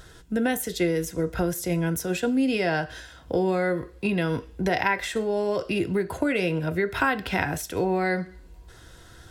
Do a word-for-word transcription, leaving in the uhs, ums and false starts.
the messages we're posting on social media, or, you know, the actual recording of your podcast, or